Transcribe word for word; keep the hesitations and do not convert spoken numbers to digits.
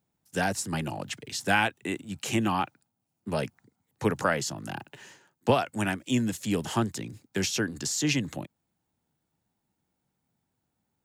That's my knowledge base. That it, you cannot like put a price on that. But when I'm in the field hunting, there's certain decision points.